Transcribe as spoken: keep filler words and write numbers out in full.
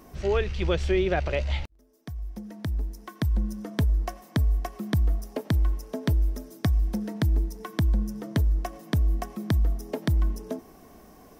foule qui va suivre après.